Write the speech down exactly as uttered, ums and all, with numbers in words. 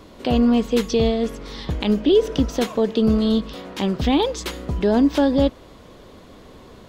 kind messages, and please keep supporting me. And friends, don't forget